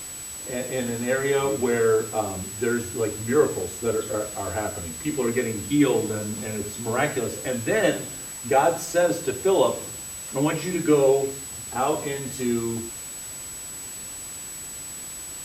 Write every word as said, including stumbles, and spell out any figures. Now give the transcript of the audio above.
in an area where um, there's like miracles that are, are, are happening. People are getting healed and, and it's miraculous. And then God says to Philip, I want you to go out into